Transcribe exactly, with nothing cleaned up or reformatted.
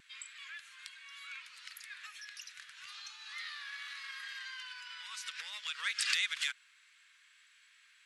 Lost the ball, went right to David.